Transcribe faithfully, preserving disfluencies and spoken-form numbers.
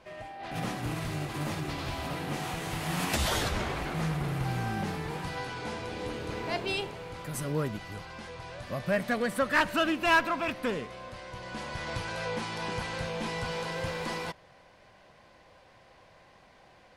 Pepi? Cosa vuoi di più? Ho aperto questo cazzo di teatro per te!